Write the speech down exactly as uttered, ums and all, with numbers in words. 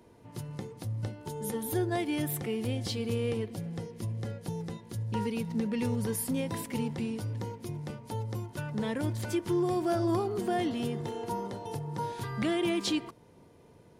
За занавеской вечереет, и в ритме блюза снег скрипит. Народ в тепло валом валит, горячий